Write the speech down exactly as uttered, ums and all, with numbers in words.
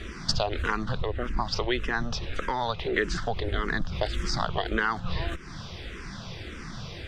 And for the first part of the weekend, it's all looking good. Just walking down into the festival site right now.